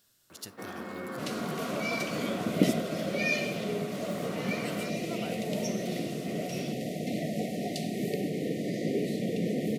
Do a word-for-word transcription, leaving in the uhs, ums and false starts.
미쳤다.